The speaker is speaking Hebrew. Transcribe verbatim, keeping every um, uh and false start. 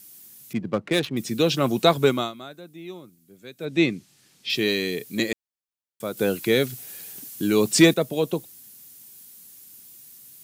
תתבקש מצידו של המבוטח במעמד הדיון, בבית הדין, שנאספת ההרכב, להוציא את הפרוטוקול,